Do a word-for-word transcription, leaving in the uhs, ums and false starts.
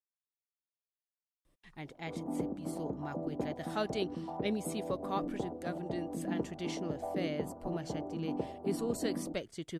And at Tshepiso Makwetla, the Gauteng M E C for Cooperative Governance and Traditional Affairs, Puma Shatile, is also expected to